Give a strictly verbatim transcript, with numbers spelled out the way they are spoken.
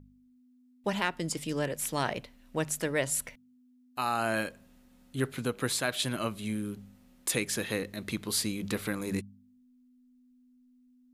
What happens if you let it slide? What's the risk? Uh, your the perception of you takes a hit and people see you differently.